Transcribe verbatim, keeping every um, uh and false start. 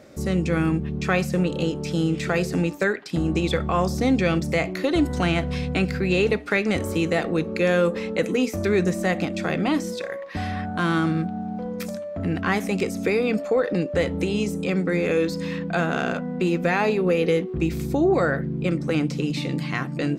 syndrome, trisomy eighteen, trisomy thirteen. These are all syndromes that could implant and create a pregnancy that would go at least through the second trimester. Um, and I think it's very important that these embryos uh, be evaluated before implantation happens